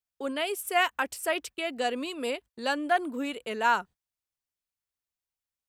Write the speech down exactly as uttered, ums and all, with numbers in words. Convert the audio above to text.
उन्नैस सए अठसठि के गर्मीमे लन्दन घुरि अयलाह।